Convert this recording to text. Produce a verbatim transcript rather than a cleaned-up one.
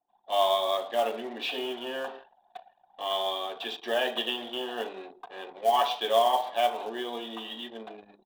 Uh, got a new machine here. Uh, just dragged it in here and, and washed it off. Haven't really even